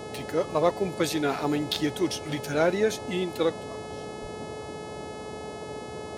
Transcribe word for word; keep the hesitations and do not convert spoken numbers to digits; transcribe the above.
política la va compaginar amb inquietuds literàries i intel·lectuals.